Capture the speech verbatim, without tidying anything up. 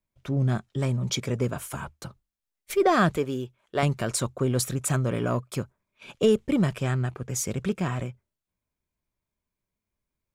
Tuna lei non ci credeva affatto. «Fidatevi», la incalzò quello strizzandole l'occhio, e prima che Anna potesse replicare: